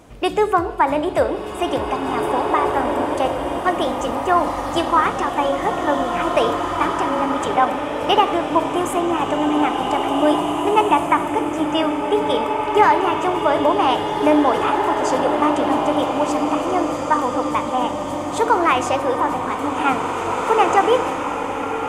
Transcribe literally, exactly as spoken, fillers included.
Để tư vấn và lên ý tưởng xây dựng căn nhà phố ba tầng một trệt, hoàn thiện chỉnh chu, chìa khóa trao tay hết hơn mười hai tỷ tám trăm năm mươi triệu đồng. Để đạt được mục tiêu xây nhà trong năm hai nghìn không trăm hai mươi, Minh Anh đã tập cách chi tiêu tiết kiệm. Do ở nhà chung với bố mẹ nên mỗi tháng cô chỉ sử dụng ba triệu đồng cho việc mua sắm cá nhân và hậu thuẫn bạn bè. Số còn lại sẽ gửi vào tài khoản ngân hàng. Cô nàng cho biết